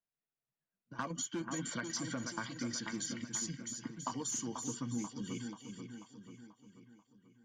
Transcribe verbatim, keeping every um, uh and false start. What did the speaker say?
Daarom steunt mijn fractie van harte deze resolutie, alle soorten van medeleven.